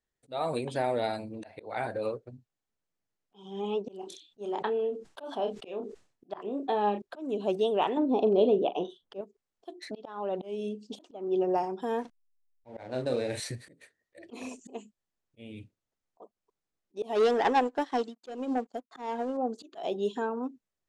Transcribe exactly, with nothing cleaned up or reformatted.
Đó, miễn sao là hiệu quả là được. À, vậy là vậy là anh có thể, kiểu, rảnh ờ, có nhiều thời gian rảnh lắm ha? Em nghĩ là vậy, kiểu, thích đi đâu là đi, thích làm gì là làm ha? Không rảnh lắm đâu em. Ừm. Vậy thời gian rảnh anh có hay đi chơi mấy môn thể thao hay mấy môn trí tuệ gì hông?